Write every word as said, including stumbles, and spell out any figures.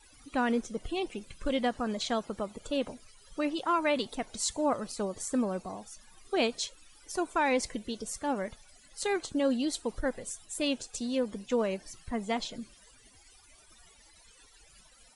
gone into the pantry to put it up on the shelf above the table, where he already kept a score or so of similar balls, which, so far as could be discovered, served no useful purpose save to yield the joy of possession.